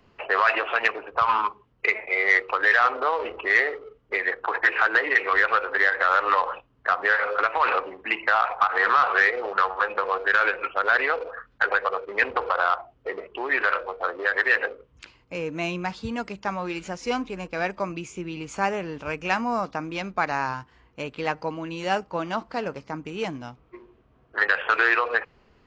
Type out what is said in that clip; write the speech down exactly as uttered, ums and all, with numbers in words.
hace varios años que se están eh, tolerando y que eh, después de esa ley el gobierno tendría que haberlos cambiado de escalafón, lo que implica, además de un aumento considerable en su salario, el reconocimiento para el estudio y la responsabilidad que tienen. Eh, me imagino que esta movilización tiene que ver con visibilizar el reclamo también para eh, que la comunidad conozca lo que están pidiendo. Mira, yo le doy dos